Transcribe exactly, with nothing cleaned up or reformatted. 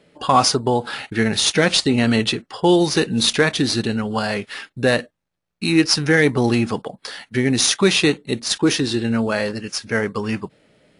possible. If you're going to stretch the image, it pulls it and stretches it in a way that it's very believable. If you're going to squish it, it squishes it in a way that it's very believable.